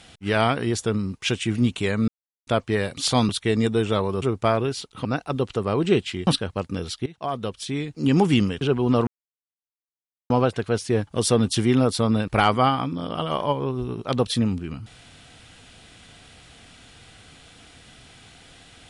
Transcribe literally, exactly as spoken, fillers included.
Ja jestem przeciwnikiem w etapie sąskie nie dojrzało do, żeby pary one adoptowały dzieci. W związkach partnerskich o adopcji nie mówimy, żeby unormować te kwestie od strony cywilnej, od strony prawa, no, ale o adopcji nie mówimy.